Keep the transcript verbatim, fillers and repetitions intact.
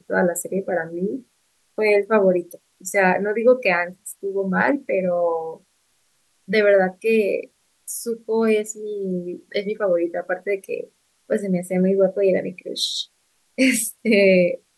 toda la serie para mí fue el favorito. O sea, no digo que Ang estuvo mal, pero de verdad que Zuko es mi, es mi favorita, aparte de que pues se me hacía muy guapo y era mi crush. Este,